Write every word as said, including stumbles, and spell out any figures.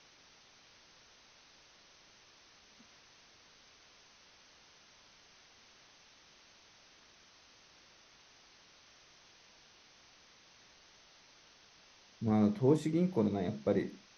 まあ、投資銀行だな、やっぱり。